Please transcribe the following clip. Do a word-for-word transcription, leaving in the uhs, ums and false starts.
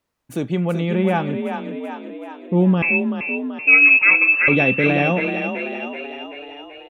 สื่อพิมพ์วันนี้หรือยังรู้ไหมใหญ่ไปแล้ว